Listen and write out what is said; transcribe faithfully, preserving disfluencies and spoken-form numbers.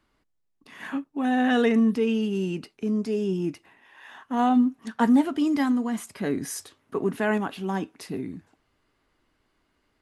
Well, indeed, indeed. Um, I've never been down the West Coast, but would very much like to.